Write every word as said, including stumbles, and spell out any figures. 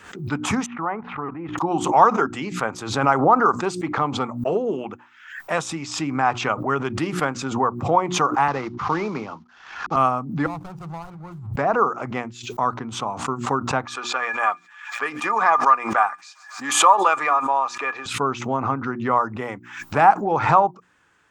the two strengths for these schools are their defenses, and I wonder if this becomes an old S E C matchup where the defenses, where points are at a premium. Uh, the offensive line was better against Arkansas for, for Texas A and M. They do have running backs. You saw Le'Veon Moss get his first hundred-yard game. That will help